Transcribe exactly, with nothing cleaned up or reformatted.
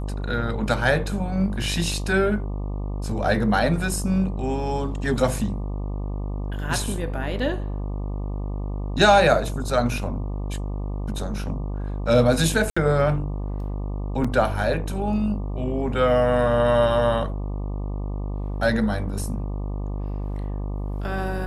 äh, Unterhaltung, Geschichte, so Allgemeinwissen und Geografie. Raten wir beide? Ja, ja, ich würde sagen schon. Ich würde sagen schon. Ähm, also ich wäre für Unterhaltung oder Allgemeinwissen. Äh,